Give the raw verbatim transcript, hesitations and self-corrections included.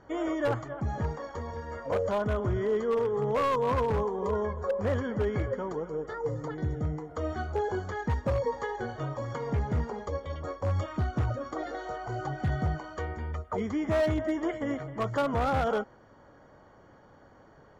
وطانا ويو ملبيك ورقتي إذا جاي بذحي وكمارا